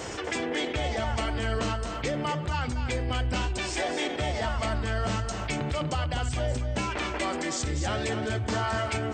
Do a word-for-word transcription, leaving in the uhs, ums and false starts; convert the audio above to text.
Me day up on the rock. Them a plan, them a talk. Say me day up on the rock. Nobody sweat. But me see a little girl.